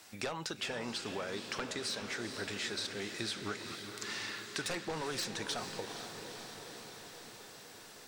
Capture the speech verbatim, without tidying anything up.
begun to change the way twentieth century British history is written. To take one recent example,